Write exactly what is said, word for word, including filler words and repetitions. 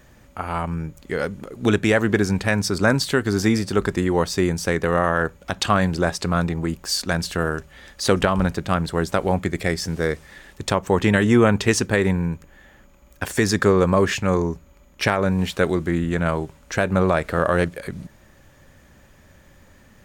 Um, will it be every bit as intense as Leinster? Because it's easy to look at the U R C and say there are at times less demanding weeks. Leinster are so dominant at times, whereas that won't be the case in the, the top fourteen. Are you anticipating a physical, emotional challenge that will be, you know, treadmill-like? Or, or